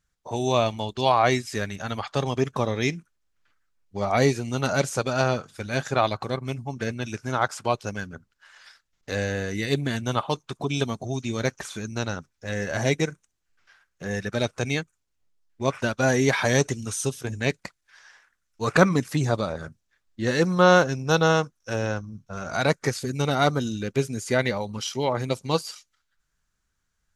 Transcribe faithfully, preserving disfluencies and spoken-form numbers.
هو موضوع عايز، يعني انا محتار ما بين قرارين، وعايز ان انا ارسى بقى في الاخر على قرار منهم، لان الاتنين عكس بعض تماما. آه يا اما ان انا احط كل مجهودي واركز في ان انا آه اهاجر آه لبلد تانية، وابدا بقى ايه حياتي من الصفر هناك واكمل فيها بقى يعني. يا اما ان انا آم، آه، اركز في ان انا اعمل بيزنس يعني او مشروع هنا في مصر،